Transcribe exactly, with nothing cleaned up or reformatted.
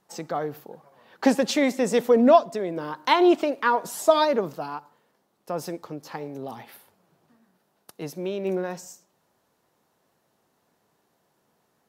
to go for. Because the truth is, if we're not doing that, anything outside of that doesn't contain life. Is meaningless.